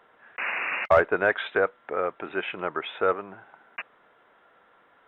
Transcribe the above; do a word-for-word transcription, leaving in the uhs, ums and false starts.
All right, the next step, uh, position number seven.